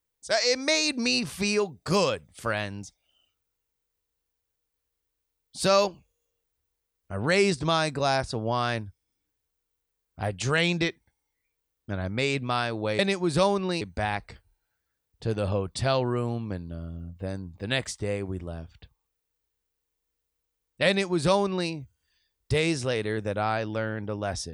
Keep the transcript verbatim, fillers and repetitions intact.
So it made me feel good, friends. So I raised my glass of wine. I drained it, and I made my way. And it was only back to the hotel room, and uh, then the next day we left. And it was only days later that I learned a lesson.